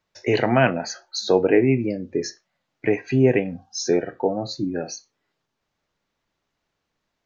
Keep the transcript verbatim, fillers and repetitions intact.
Las hermanas sobrevivientes prefieren ser conocidas.